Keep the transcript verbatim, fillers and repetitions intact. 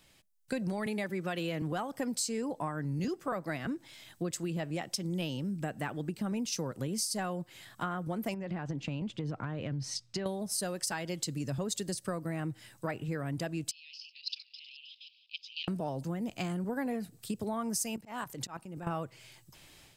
Good morning, everybody, and welcome to our new program, which we have yet to name, but that will be coming shortly. So uh, one thing that hasn't changed is I am still so excited to be the host of this program right here on W T I C News Talk ten eighty. It's Ann Baldwin, and we're going to keep along the same path and talking about